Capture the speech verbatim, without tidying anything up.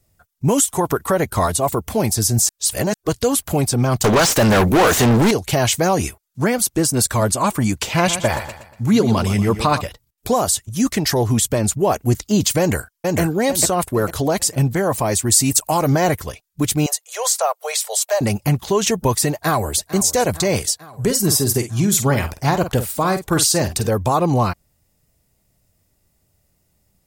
Most corporate credit cards offer points as incentive, but those points amount to less than their worth in real cash value. Ramps Business Cards offer you cash back, real money in your pocket. Plus, you control who spends what with each vendor. And Ramp software collects and verifies receipts automatically, which means you'll stop wasteful spending and close your books in hours instead of days. Businesses that use Ramp add up to five percent to their bottom line.